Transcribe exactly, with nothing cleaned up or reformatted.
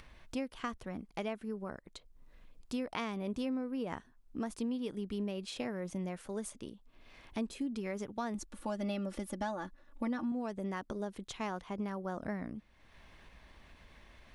Dear Catherine at every word. Dear Anne and dear Maria must immediately be made sharers in their felicity, and two dears at once before the name of Isabella were not more than that beloved child had now well earned.